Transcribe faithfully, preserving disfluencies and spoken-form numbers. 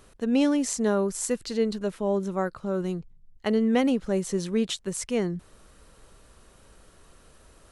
The mealy snow sifted into the folds of our clothing, and in many places reached the skin.